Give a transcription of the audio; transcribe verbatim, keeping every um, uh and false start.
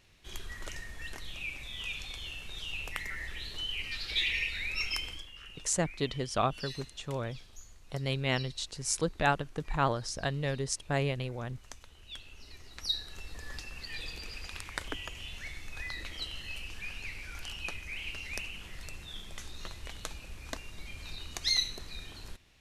Accepted his offer with joy, and they managed to slip out of the palace unnoticed by anyone.